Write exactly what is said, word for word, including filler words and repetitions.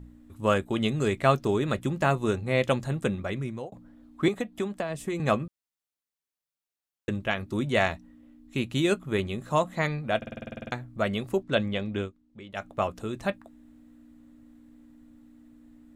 vời của những người cao tuổi mà chúng ta vừa nghe trong Thánh Vịnh bảy mươi mốt, khuyến khích chúng ta suy ngẫm tình trạng tuổi già khi ký ức về những khó khăn đã và những phúc lành nhận được bị đặt vào thử thách.